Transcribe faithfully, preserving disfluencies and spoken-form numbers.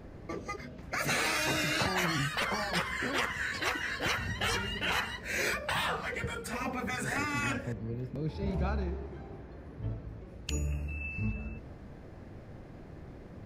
Look at the top of his head. Oh shit, he got it.